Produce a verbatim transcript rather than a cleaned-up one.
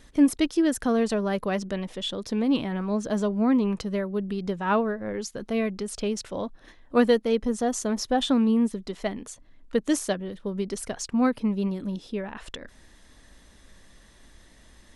Conspicuous colors are likewise beneficial to many animals as a warning to their would-be devourers that they are distasteful, or that they possess some special means of defense, but this subject will be discussed more conveniently hereafter.